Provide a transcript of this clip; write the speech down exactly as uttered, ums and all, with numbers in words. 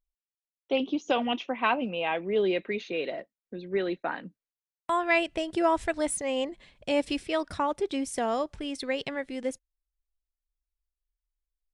Thank you so much for having me. I really appreciate it. It was really fun. All right, thank you all for listening. If you feel called to do so, please rate and review this